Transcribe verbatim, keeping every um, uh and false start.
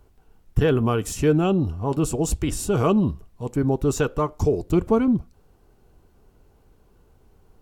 Telemarkskjønnen hadde så spisse hønn at vi måtte sette kåter på dem.